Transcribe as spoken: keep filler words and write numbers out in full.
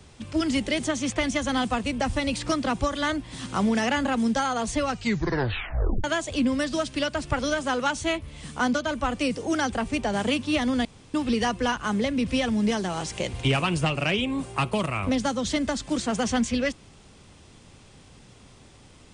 punts i tretze assistències en el partit de Phoenix contra Portland, amb una gran remuntada del seu equip. I només dues pilotes perdudes del base en tot el partit. Una altra fita de Ricky en una inoblidable amb l'M V P al Mundial de Bàsquet. I abans del raïm, a córrer. Més de dues-centes curses de Sant Silvestre